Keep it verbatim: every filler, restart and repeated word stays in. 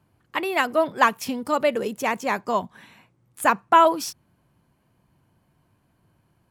啊，你若讲六千箍要落去食食个，十包